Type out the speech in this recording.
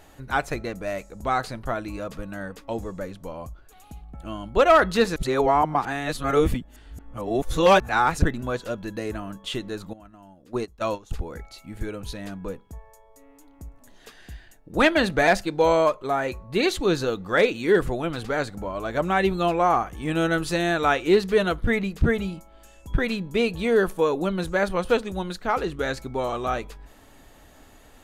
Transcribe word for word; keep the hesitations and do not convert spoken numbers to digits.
I take that back. Boxing probably up in there over baseball. Um, but or just say while my ass so that's pretty much up to date on shit that's going on with those sports. You feel what I'm saying? But women's basketball, like, this was a great year for women's basketball. Like, I'm not even gonna lie. You know what I'm saying? Like, it's been a pretty, pretty, pretty big year for women's basketball, especially women's college basketball. Like,